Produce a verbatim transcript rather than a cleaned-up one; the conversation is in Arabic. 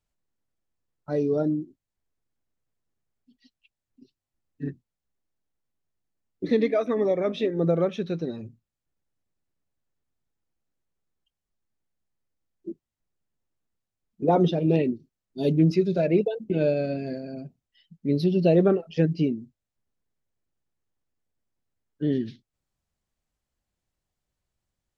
ايوه. لويس انريكي اصلا ما دربش ما دربش توتنهام. لا مش الماني. آه، جنسيته تقريبا آه، جنسيته تقريبا ارجنتيني. امم